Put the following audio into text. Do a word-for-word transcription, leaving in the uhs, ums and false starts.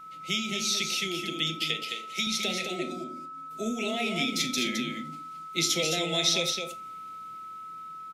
He has secured the beachhead. He's done it all. All I need to do is to allow myself